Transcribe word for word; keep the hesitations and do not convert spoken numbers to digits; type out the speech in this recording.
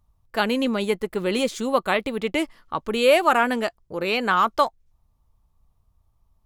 கணினி மையத்துக்கு வெளிய ஷூவ கழட்டி விட்டுட்டு அப்படியே வரானுங்க, ஒரே நாத்தம்.